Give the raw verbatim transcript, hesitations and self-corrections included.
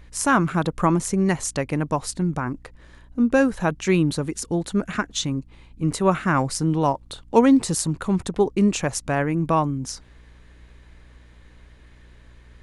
Sam had a promising nest egg in a Boston bank, and both had dreams of its ultimate hatching into a house and lot, or into some comfortable interest-bearing bonds.